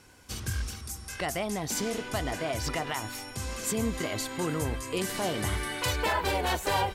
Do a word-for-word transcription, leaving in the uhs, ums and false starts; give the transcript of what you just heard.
Cadena Ser Penedès Garraf, cent tres punt u F M. Cadena Ser.